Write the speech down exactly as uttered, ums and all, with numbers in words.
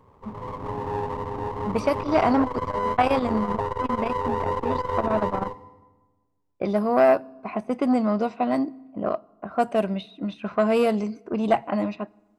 بشكل أنا ما كنتش أتخيل إن ممكن ده يكون تأثير الصحاب على بعض، اللي هو حسيت إن الموضوع فعلًا اللي هو خطر مش مش رفاهية اللي أنتِ تقولي لأ أنا مش هت